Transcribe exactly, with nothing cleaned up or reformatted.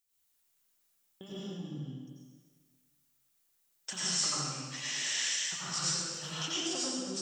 うん。確かに。あ、そう、野球とその